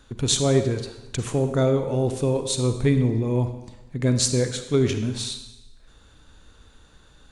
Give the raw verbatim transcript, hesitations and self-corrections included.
persuaded to forego all thoughts of a penal law against the exclusionists.